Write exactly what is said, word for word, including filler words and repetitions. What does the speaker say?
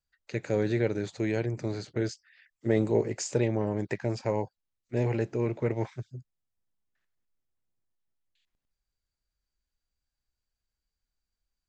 que acabo de llegar de estudiar, entonces pues vengo extremadamente cansado, me duele todo el cuerpo.